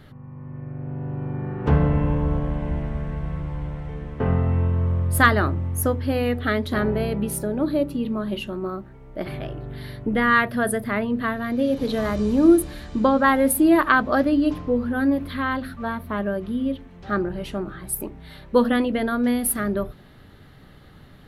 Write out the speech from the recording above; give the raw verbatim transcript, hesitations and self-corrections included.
سلام، صبح پنجشنبه بیست و نه تیر ماه شما بخیر. در تازه ترین پرونده تجارت نیوز با بررسی ابعاد یک بحران تلخ و فراگیر همراه شما هستیم. بحرانی به نام صندوق